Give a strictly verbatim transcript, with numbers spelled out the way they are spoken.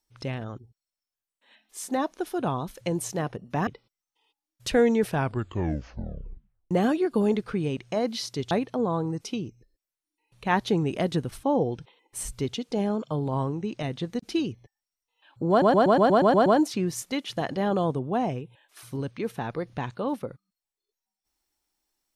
down. Snap the foot off and snap it back. Turn your fabric over. Now you're going to create edge stitch right along the teeth. Catching the edge of the fold, stitch it down along the edge of the teeth. Once you stitch that down all the way, flip your fabric back over.